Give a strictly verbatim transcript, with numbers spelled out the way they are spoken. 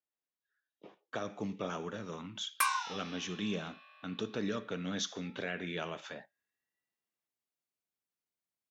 Cal complaure, doncs, la majoria en tot allò que no és contrari a la fe.